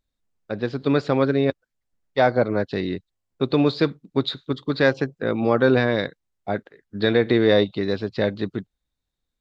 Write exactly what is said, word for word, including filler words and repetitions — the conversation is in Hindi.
और जैसे तुम्हें समझ नहीं है क्या करना चाहिए, तो तुम उससे कुछ कुछ कुछ ऐसे मॉडल हैं जनरेटिव एआई के, जैसे चैट जीपीटी